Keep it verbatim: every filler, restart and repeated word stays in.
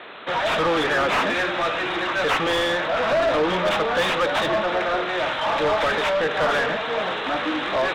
शुरू हुई है आज से। इसमें नौवीं में सत्ताईस बच्चे हैं जो पार्टिसिपेट कर रहे हैं और